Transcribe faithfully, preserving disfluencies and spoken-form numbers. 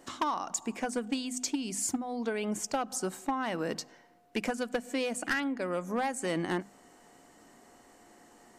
part because of these two smouldering stubs of firewood, because of the fierce anger of resin and